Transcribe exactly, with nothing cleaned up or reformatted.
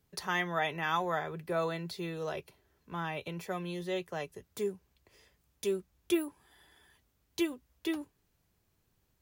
time right now where I would go into, like, my intro music, like the do, do, do, do, do,